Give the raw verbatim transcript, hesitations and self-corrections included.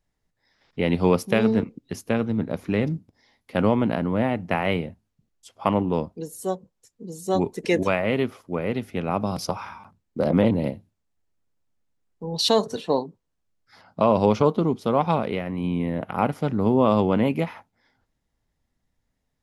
يعني هو مم. استخدم استخدم الافلام كنوع من انواع الدعاية. سبحان الله. بالظبط و... بالظبط كده. وعرف وعرف يلعبها صح بأمانة يعني. هو شاطر هو. اه هو شاطر، وبصراحة يعني عارفة اللي هو هو ناجح.